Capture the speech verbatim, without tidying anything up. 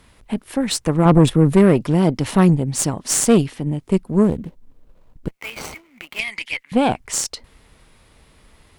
At first the robbers were very glad to find themselves safe in the thick wood, but they soon began to get vexed.